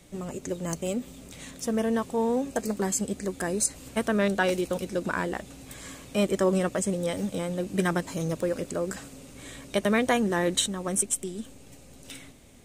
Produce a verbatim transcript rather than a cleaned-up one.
mga itlog natin. So, meron akong tatlong klaseng itlog, guys. Ito, meron tayo ditong itlog maalat. And ito, huwag nyo na pansinin yan. Ayan, binabantayan niya po yung itlog. Ito, meron tayong large na one sixty.